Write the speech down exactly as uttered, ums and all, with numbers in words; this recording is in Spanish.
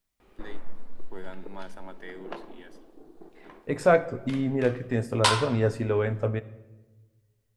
Juegan más amateurs y así. Exacto, y mira que tienes toda la razón, y así lo ven también